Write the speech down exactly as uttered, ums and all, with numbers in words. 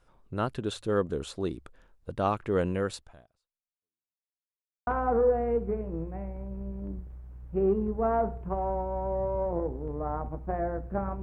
Not to disturb their sleep, the doctor and nurse passed. A raging man, he was tall, up a fair come